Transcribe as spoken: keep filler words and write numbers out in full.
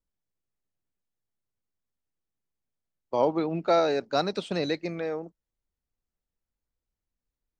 भाव भी उनका, गाने तो सुने लेकिन उन